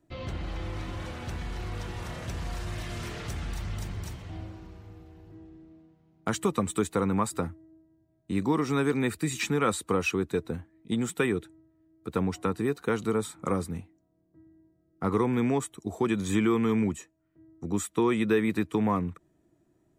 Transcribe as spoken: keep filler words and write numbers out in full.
А что там с той стороны моста? Егор уже, наверное, в тысячный раз спрашивает это и не устает, потому что ответ каждый раз разный. Огромный мост уходит в зеленую муть, в густой ядовитый туман,